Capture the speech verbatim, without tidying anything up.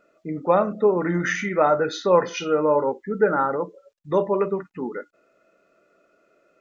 in quanto riusciva ad estorcere loro più denaro dopo le torture.